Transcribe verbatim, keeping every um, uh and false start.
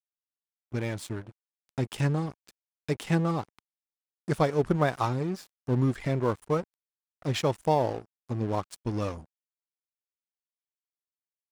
but answered, I cannot, I cannot. If I open my eyes, or move hand or foot, I shall fall on the rocks below.